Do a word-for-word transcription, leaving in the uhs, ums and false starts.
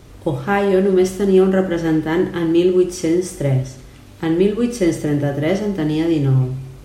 Ohio només tenia un representant en mil vuit-cents tres. En mil vuit-cents trenta-tres en tenia dinou.